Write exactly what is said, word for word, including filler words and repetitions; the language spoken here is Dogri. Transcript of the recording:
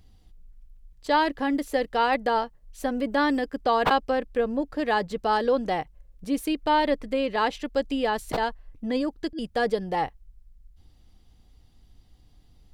झारखंड सरकार दा संविधानक तौरा पर प्रमुख राज्यपाल होंदा ऐ, जिसी भारत दे राश्ट्रपति आसेआ नयुक्त कीता जंदा ऐ।